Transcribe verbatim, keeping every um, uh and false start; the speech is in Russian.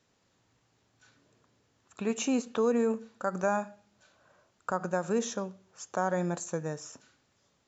включи историю когда когда вышел старый мерседес